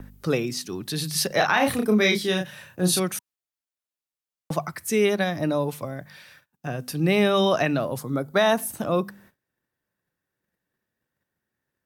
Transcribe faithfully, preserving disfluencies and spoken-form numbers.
plays doet. Dus het is eigenlijk een beetje een soort over acteren en over uh, toneel en over Macbeth ook.